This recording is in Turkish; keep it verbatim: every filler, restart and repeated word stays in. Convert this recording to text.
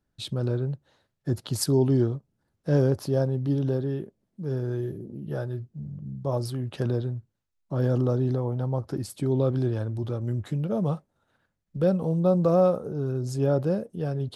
gelişmelerin etkisi oluyor. Evet, yani birileri e, yani bazı ülkelerin ayarlarıyla oynamak da istiyor olabilir, yani bu da mümkündür ama ben ondan daha e, ziyade yani